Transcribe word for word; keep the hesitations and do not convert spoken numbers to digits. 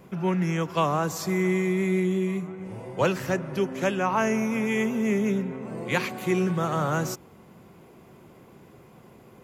يقاسي والخد كالعين يحكي المآسي.